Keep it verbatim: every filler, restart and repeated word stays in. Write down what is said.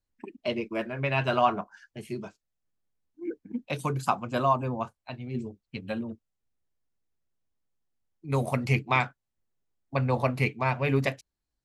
ไอเด็กแว้นนั้นไม่น่าจะรอดหรอกแต่คือแบบไอคนขับมันจะรอดด้วยมั้ยอันนี้ไม่รู้เห็นแต่รูปโนคอนเทกต์มากมันโนคอนเทกต์มากไม่รู้จัก